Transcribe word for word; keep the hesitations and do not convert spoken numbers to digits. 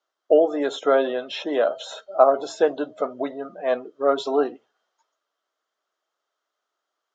All the Australian Chiaffs are descended from William and Rosalie.